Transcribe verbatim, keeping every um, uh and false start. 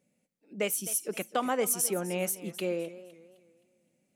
deci- que toma decisiones y que